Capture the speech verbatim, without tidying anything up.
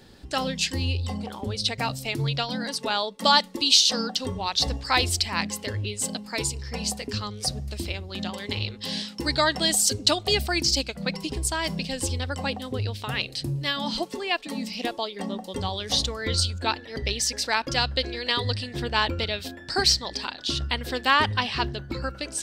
Dollar Tree, you can always check out Family Dollar as well, but be sure to watch the price tags. There is a price increase that comes with the Family Dollar name. Regardless, don't be afraid to take a quick peek inside because you never quite know what you'll find. Now, hopefully after you've hit up all your local dollar stores, you've gotten your basics wrapped up and you're now looking for that bit of personal touch. And for that, I have the perfect